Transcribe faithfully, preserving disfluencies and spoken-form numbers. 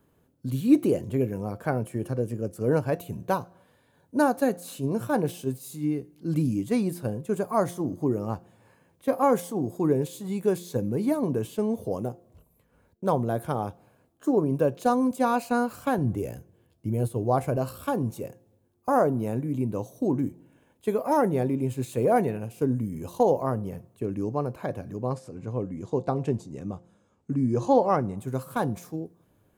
李典这个人啊，看上去他的这个责任还挺大。那在秦汉的时期，李这一层就这二十五户人啊，这二十五户人是一个什么样的生活呢？那我们来看啊，著名的张家山汉典里面所挖出来的汉简二年律令的户律，这个二年律令是谁二年呢？是吕后二年，就刘邦的太太，刘邦死了之后，吕后当政几年嘛？吕后二年就是汉初。